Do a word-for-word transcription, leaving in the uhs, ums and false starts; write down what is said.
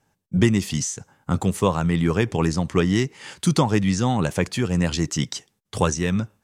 Bénéfice, un confort amélioré pour les employés tout en réduisant la facture énergétique. Troisième,